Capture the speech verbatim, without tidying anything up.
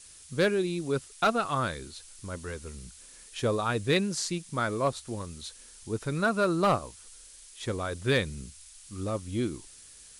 Verily, with other eyes, my brethren, shall I then seek my lost ones. With another love shall I then love you.